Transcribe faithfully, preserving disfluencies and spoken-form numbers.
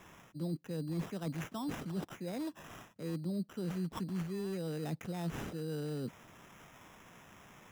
donc euh, bien sûr à distance, virtuelle. Et donc euh, j'ai utilisé euh, la classe euh,